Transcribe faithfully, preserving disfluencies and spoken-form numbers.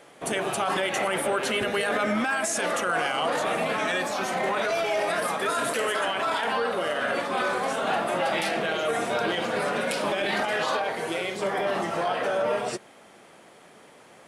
Tabletop Day twenty fourteen, and we have a massive turnout, and it's just wonderful. This is going on everywhere, and uh, we have that entire stack of games over there. We brought those.